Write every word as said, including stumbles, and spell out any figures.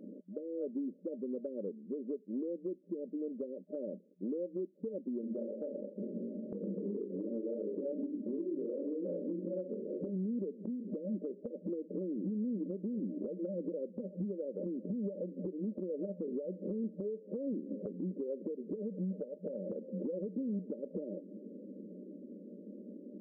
Now do something about it. Visit live with champion dot com. live with champion dot com. You need a deep down professional clean. You need a deep. Right now, get our best deal ever. Two rags for the nuclear weapon rag clean for free. For details, go to go ahead dot com. That's go ahead dot com.